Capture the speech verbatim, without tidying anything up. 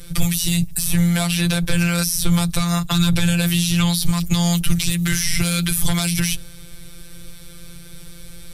Pompiers submergés d'appels ce matin, un appel à la vigilance maintenant, toutes les bûches de fromage de ch...